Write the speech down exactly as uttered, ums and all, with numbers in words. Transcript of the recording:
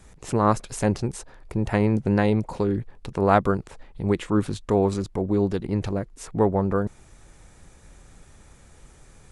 This last sentence contained the name clue to the labyrinth in which Rufus Dawes' bewildered intellects were wandering.